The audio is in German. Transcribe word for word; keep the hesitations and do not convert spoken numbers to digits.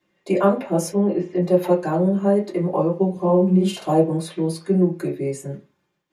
Die Anpassung ist in der Vergangenheit im Euroraum nicht reibungslos genug gewesen.